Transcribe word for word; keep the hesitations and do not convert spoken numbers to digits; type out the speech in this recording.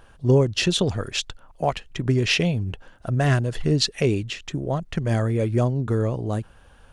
Lord Chislehurst ought to be ashamed, a man of his age, to want to marry a young girl like